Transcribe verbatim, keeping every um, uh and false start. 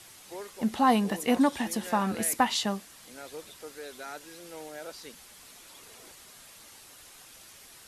implying that Irno Preto Farm is special.